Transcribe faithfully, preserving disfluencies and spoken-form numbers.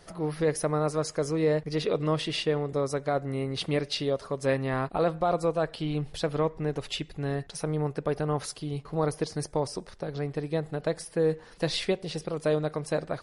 Jak sama nazwa wskazuje, gdzieś odnosi się do zagadnień śmierci i odchodzenia, ale w bardzo taki przewrotny, dowcipny, czasami Monty Pythonowski, humorystyczny sposób. Także inteligentne teksty też świetnie się sprawdzają na koncertach.